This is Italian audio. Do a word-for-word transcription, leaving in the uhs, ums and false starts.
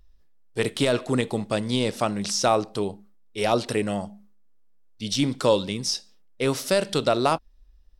Perché alcune compagnie fanno il salto e altre no, di Jim Collins, è offerto dall'app